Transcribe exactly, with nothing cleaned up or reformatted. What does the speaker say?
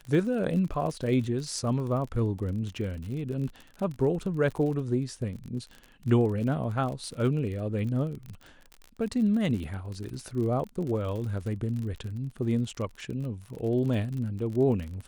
Thither in past ages some of our pilgrims journeyed, and have brought a record of these things, nor in our house only are they known, but in many houses throughout the world have they been written, for the instruction of all men and a warning